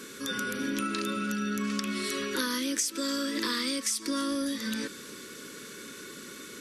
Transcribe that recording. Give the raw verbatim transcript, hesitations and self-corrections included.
I explode, I explode.